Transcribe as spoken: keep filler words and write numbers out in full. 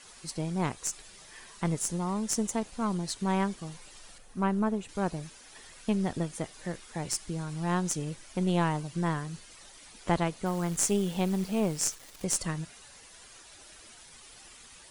Tuesday next, and it's long since I promised my uncle, my mother's brother, him that lives at Kirkchrist beyond Ramsay in the Isle of Man, that I'd go and see him and his this time.